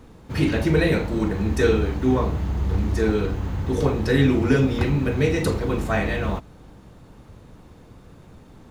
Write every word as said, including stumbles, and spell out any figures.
ผิดแล้วที่ไม่เล่นกับกูเดี๋ยวมึงเจอด้วงเดี๋ยวมึงเจอทุกคนจะได้รู้เรื่องนี้มันไม่ได้จบแค่บนไฟแน่นอน